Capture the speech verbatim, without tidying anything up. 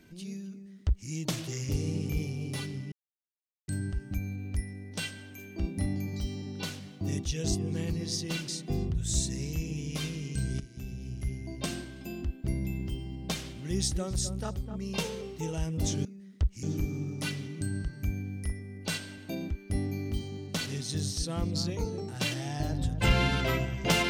you here today. There are just many things to say. Please don't stop me till I'm through you. This is something I had to do.